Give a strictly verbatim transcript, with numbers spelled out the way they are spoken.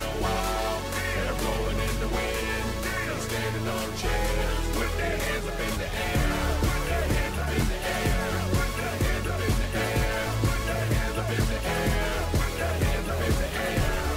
Wow, they're blowing in the wind. They're standing on chairs with their hands up in the air. Their hands up in the air. Their hands up in the air. Their hands up in the air. Their hands up in the air.